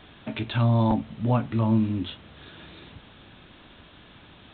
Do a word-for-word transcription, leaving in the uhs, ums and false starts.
guitar, white blonde,